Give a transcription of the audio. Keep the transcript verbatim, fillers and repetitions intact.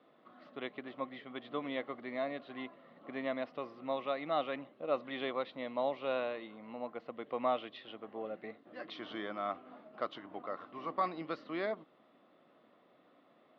z których kiedyś mogliśmy być dumni jako gdynianie, czyli Gdynia miasto z morza i marzeń. Teraz bliżej właśnie morze i mogę sobie pomarzyć, żeby było lepiej. Jak się żyje na Kaczych Bukach? Dużo pan inwestuje?